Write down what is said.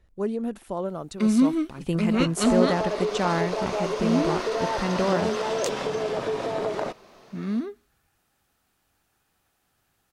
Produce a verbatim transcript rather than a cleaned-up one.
William had fallen onto a mm-hmm. soft bank. Everything had been spilled out of the jar that had been brought with Pandora. Hmm?